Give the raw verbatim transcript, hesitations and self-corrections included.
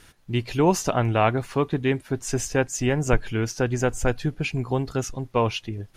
Die Klosteranlage folgte dem für Zisterzienserklöster dieser Zeit typischen Grundriss und Baustil.